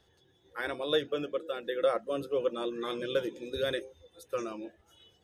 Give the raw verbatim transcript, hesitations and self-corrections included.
ఆయన మళ్ళీ ఇబ్బంది పడతా అంటే కూడా అడ్వాన్స్గా ఒక నాలుగు నాలుగు నెలలది ముందుగానే ఇస్తున్నాము.